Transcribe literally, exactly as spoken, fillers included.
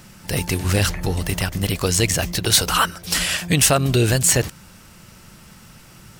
a été ouverte pour déterminer les causes exactes de ce drame. Une femme de vingt-sept